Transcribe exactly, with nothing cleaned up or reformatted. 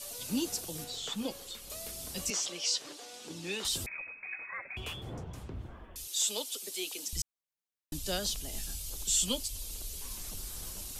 Niet ontsnopt. Het is slechts neus. Snot betekent thuis blijven. Snot